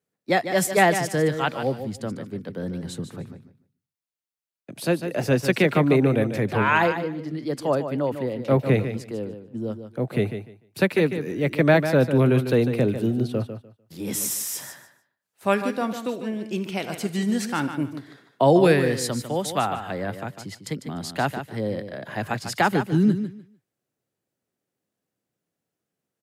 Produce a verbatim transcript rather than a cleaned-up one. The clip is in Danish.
Jeg, jeg, jeg er altså stadig ret overbevist om, at vinterbadning er sundt for en. Så, altså, så kan jeg komme med endnu en anklage på. Nej, jeg tror ikke, vi når flere anklager okay. på, vi skal videre. Okay. Så kan jeg, jeg kan mærke så, at du har lyst til at indkalde et vidne, så. Yes. Folkedomstolen indkalder til vidneskranken. Og øh, som forsvar har jeg faktisk tænkt mig at skaffe, har jeg faktisk skaffet et vidne.